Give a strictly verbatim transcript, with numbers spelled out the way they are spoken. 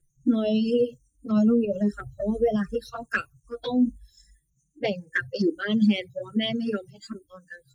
น้อยน้อยลงเยอะเลยค่ะเพราะว่าเวลาที่เข้ากะก็ต้องแบ่งกลับไปอยู่บ้านแทนเพราะว่าแม่ไม่ยอมให้ทำตอนกลางคืน